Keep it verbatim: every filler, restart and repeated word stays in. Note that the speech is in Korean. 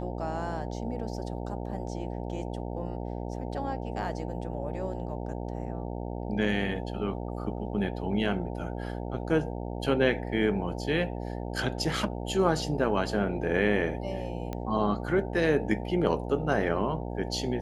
정도가 취미로서 적합한지 그게 조금 설정하기가 아직은 좀 어려운 것 같아요. 네, 저도 그 부분에 동의합니다. 아까 전에 그 뭐지? 같이 합주하신다고 하셨는데, 네. 어, 그럴 때 느낌이 어떻나요? 그 취미